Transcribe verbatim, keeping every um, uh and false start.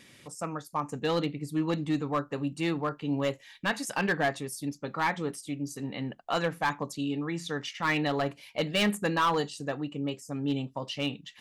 some responsibility, because we wouldn't do the work that we do working with not just undergraduate students, but graduate students and, and other faculty and research, trying to like advance the knowledge so that we can make some meaningful change.